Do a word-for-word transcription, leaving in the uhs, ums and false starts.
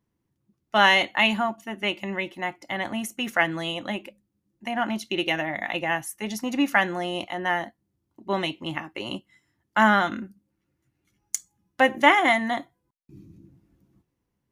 But I hope that they can reconnect and at least be friendly. Like, they don't need to be together, I guess. They just need to be friendly, and that will make me happy. Um, but then